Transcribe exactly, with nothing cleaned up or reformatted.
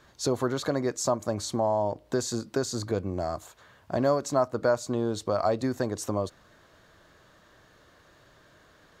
So if we're just going to get something small, this is this is good enough. I know it's not the best news, but I do think it's the most